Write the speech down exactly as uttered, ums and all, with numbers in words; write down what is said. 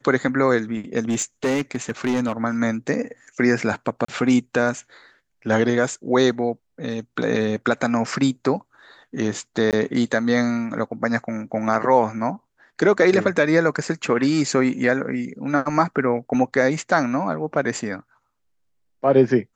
Por ejemplo, el, bi- el bistec que se fríe normalmente, fríes las papas fritas, le agregas huevo, eh, pl- eh, plátano frito, este, y también lo acompañas con, con arroz, ¿no? Creo que ahí le Sí. faltaría lo que es el chorizo y, y, algo- y una más, pero como que ahí están, ¿no? Algo parecido. Parece.